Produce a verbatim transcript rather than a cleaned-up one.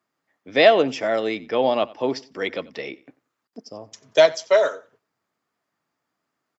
Vale and Charlie go on a post-breakup date. That's all. That's fair.